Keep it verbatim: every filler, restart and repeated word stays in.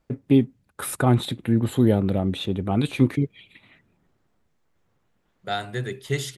bir kıskançlık duygusu uyandıran bir şeydi bende. Çünkü Bende de keşke